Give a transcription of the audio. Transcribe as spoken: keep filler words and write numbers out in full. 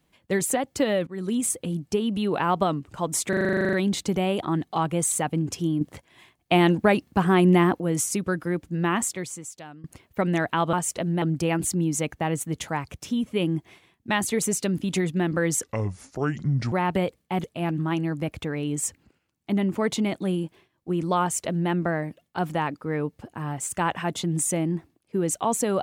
They're set to release a debut album called Strange Today on August seventeenth. And right behind that was supergroup Master System from their album Dance Music. That is the track Teething. Master System features members of Frightened Rabbit Ed and Minor Victories. And unfortunately, we lost a member of that group, uh, Scott Hutchinson, who is also